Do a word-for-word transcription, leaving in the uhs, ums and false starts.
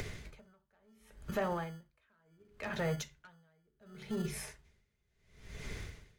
Cefnogaeth, felen, cau, garej, angau, ymhlith.